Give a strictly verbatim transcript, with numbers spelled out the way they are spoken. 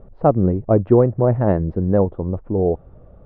Suddenly I joined my hands and knelt on the floor.